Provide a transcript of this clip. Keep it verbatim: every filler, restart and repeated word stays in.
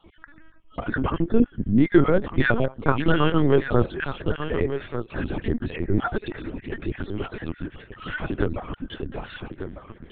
Was machen Sie? Nie gehört? Ich habe keine Ahnung, was das ist. Keine Ahnung, was das ist. Was ist das? Was ist das? Was ist das?